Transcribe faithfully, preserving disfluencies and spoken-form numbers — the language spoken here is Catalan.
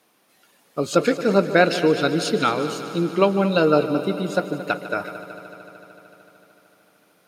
Els efectes adversos addicionals inclouen la dermatitis de contacte.